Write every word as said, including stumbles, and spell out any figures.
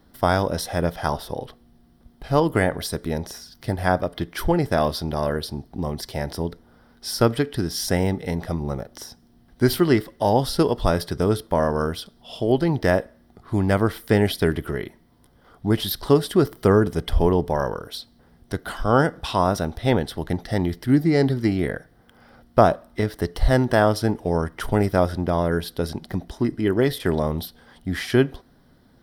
file as head of household. Pell Grant recipients can have up to twenty thousand dollars in loans canceled, subject to the same income limits. This relief also applies to those borrowers holding debt who never finished their degree, which is close to a third of the total borrowers. The current pause on payments will continue through the end of the year, but if the ten thousand dollars or twenty thousand dollars doesn't completely erase your loans, you should